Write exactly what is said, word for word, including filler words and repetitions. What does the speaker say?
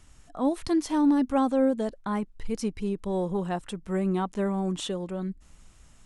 I often tell my brother that I pity people who have to bring up their own children.